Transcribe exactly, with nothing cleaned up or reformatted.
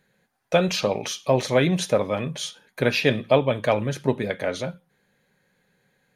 Tan sols els raïms tardans, creixent al bancal més proper a casa